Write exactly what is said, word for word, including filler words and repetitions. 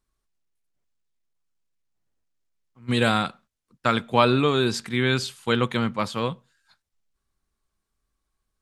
Mira, tal cual lo describes fue lo que me pasó.